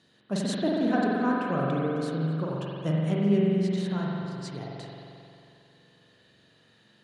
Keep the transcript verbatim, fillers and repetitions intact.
I suspect he had a grander idea of the Son of God than any of his disciples as yet.